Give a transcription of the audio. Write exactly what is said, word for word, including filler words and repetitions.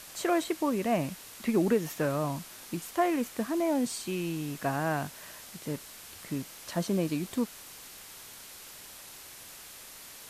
칠월 십오일에 되게 오래됐어요. 이 스타일리스트 한혜연 씨가 이제 그 자신의 이제 유튜브